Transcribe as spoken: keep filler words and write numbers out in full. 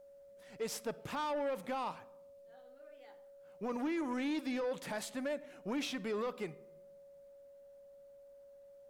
It's the power of God. Hallelujah. When we read the Old Testament, we should be looking,